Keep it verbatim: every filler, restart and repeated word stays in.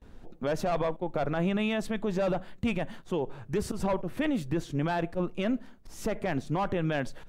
वैसे अब आपको करना ही नहीं है इसमें कुछ ज्यादा, ठीक है। So this is how to finish this numerical in seconds, not in minutes.